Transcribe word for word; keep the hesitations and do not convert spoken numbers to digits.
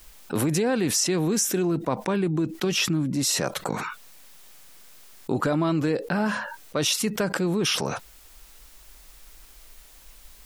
В идеале все выстрелы попали бы точно в десятку. У команды А почти так и вышло.